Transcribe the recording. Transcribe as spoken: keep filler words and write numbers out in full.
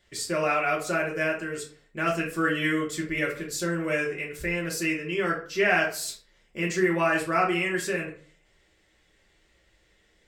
still out. Outside of that, there's nothing for you to be of concern with in fantasy. The New York Jets, injury-wise, Robbie Anderson